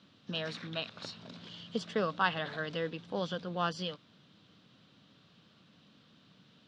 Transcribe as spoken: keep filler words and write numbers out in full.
mayor's merit. It's true, if I had heard, there would be fools at the wazoo.